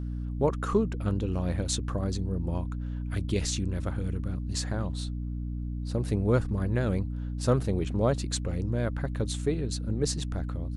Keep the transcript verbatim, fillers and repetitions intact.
What could underlie her surprising remark, "I guess you never heard about this house"? Something worth my knowing, something which might explain Mayor Packard's fears and Missus Packard's.